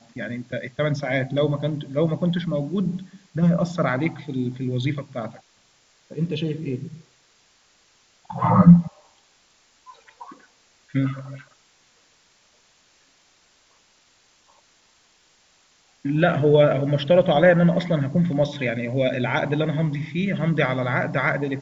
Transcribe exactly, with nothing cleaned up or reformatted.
يعني انت الثمان ساعات لو ما كنت لو ما كنتش موجود ده هيأثر عليك في ال- في الوظيفه بتاعتك. فانت شايف ايه؟ مم. لا، هو هم اشترطوا عليا ان انا اصلا هكون في مصر، يعني هو العقد اللي انا همضي فيه همضي على العقد عقد